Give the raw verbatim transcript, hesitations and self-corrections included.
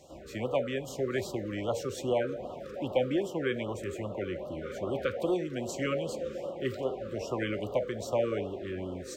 sino también sobre seguridad social y también sobre negociación colectiva. Sobre estas tres dimensiones es sobre lo que está pensado el, el